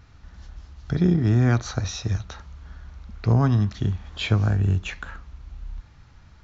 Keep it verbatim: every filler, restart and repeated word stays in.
привет сосед тоненький человечек